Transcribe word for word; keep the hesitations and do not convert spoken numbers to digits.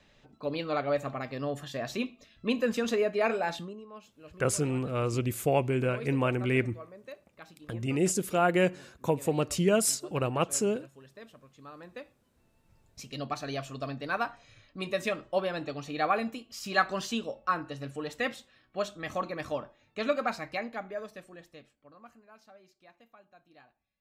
comiendo la cabeza para que no sea así. Mi intención sería tirar las mínimos, los das sind uh, so die Vorbilder in meinem Leben. Die nächste Frage kommt von Matthias oder Matze. Así que no pasaría absolutamente nada. Mi intención, obviamente, conseguir a Valenti. Si la consigo antes del Full Steps, pues mejor que mejor. ¿Qué es lo que pasa? Que han cambiado este Full Steps. Por norma general sabéis que hace falta tirar